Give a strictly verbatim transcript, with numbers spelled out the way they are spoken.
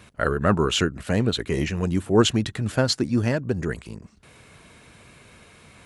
I remember a certain famous occasion when you forced me to confess that you had been drinking.